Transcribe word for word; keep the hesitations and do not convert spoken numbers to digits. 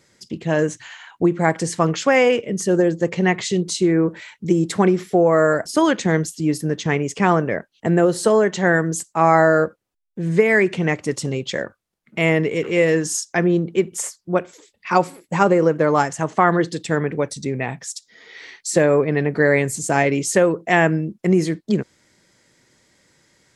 because we practice feng shui. And so there's the connection to the twenty-four solar terms used in the Chinese calendar. And those solar terms are very connected to nature. And it is, I mean, it's what, how, how they live their lives, how farmers determined what to do next. So in an agrarian society. So, um, and these are, you know,